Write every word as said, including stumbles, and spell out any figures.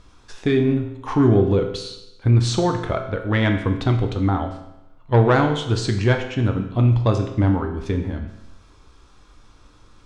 Thin, cruel lips, and the sword cut that ran from temple to mouth aroused the suggestion of an unpleasant memory within him.